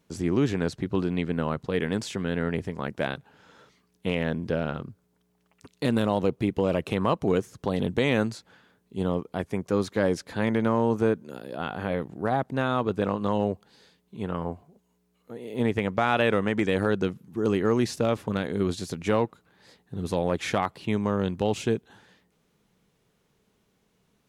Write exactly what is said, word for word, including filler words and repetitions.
as the illusionist, people didn't even know I played an instrument or anything like that. And um, and then all the people that I came up with playing in bands, you know, I think those guys kind of know that I, I rap now, but they don't know, you know, anything about it. Or maybe they heard the really early stuff when I, it was just a joke, and it was all like shock humor and bullshit.